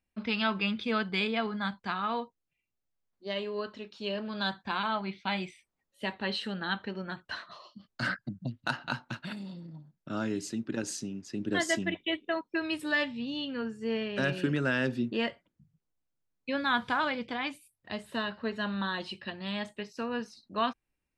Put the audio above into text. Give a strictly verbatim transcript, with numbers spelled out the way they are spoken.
Tem alguém que odeia o Natal, e aí o outro que ama o Natal e faz se apaixonar pelo Natal. Ai, é sempre assim, sempre Mas é assim. porque são filmes levinhos É filme e, leve. e, e o Natal ele traz essa coisa mágica, né? As pessoas gostam.